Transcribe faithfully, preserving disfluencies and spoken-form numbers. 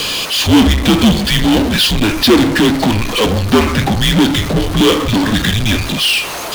Su hábitat óptimo es una charca con abundante comida que cumpla los requerimientos.